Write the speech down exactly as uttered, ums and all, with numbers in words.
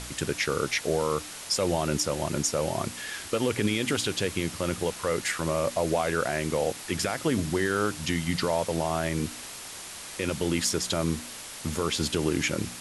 to the church, or so on and so on and so on. But look, in the interest of taking a clinical approach from a, a wider angle, exactly where do you draw the line in a belief system versus delusion?